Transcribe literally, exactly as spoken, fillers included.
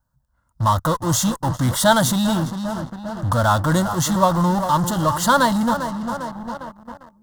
म्हाका अशी अपेक्षा नाशिल्ली. घराकडेन अशी वागणूक आमच्या लक्षांत आयली ना.